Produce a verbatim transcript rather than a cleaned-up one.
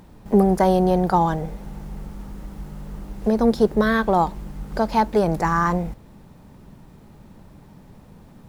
มึงใจเย็นๆก่อนไม่ต้องคิดมากหรอกก็แค่เปลี่ยนจาน